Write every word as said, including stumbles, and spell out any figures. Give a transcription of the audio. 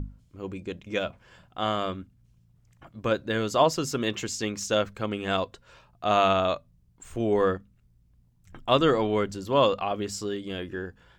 he'll be good to go. Um, but there was also some interesting stuff coming out uh, for other awards as well. Obviously, you know, your